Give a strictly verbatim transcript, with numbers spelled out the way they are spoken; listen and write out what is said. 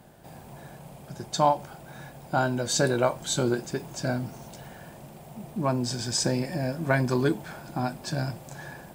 at the top, and I've set it up so that it um, runs, as I say, uh, round the loop at uh,